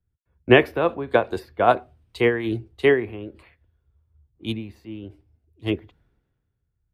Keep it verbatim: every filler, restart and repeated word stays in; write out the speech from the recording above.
Next up, we've got the Scott Terry Terry Hank E D C handkerchief.